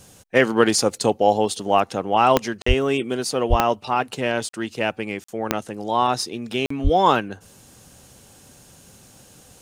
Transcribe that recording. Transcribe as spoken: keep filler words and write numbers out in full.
Hey everybody, Seth Topol, host of Locked On Wild, your daily Minnesota Wild podcast, recapping a four nothing loss in Game one